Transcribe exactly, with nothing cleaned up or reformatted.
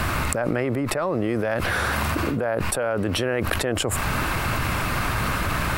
That may be telling you that, that uh, the genetic potential